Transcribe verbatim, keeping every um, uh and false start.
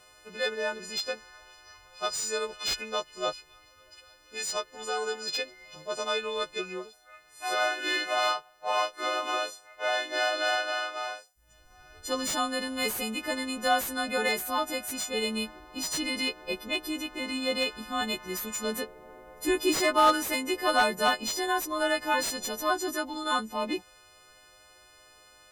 Bilemeyen bizlikten tartışmaları üstünde attılar. Biz hakkımızı öğrenmek için vatan haini olarak görünüyoruz. Çalışanların ve sendikanın iddiasına göre Saltex işvereni, işçileri ekmek yedikleri yere ihanetle suçladı. Türk İş'e bağlı sendikalarda işten atmalara karşı Çatalca'da bulunan fabrik